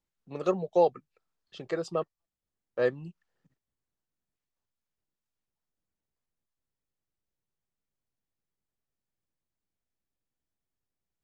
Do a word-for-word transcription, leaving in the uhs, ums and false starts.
من غير مقابل، عشان كده اسمها، فاهمني؟